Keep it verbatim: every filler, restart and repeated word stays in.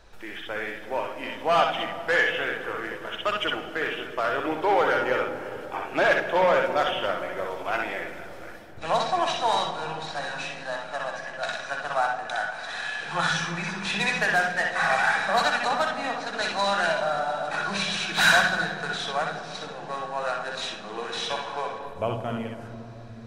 Ty sa jej izvlači pet šest kredita. Šta će mu pet šest, pa je mu dovoljan jedan. A ne, to je naša megalomanija. Je li ostalo što od Rusa još i za Hrvatske, za Hrvate, da? Mislim, čini mi se da ste prodali dobar dio Crne Gore. Ruski su stvarno interesovani za Crnu Goru, moram reći, bilo visoko. Balkan je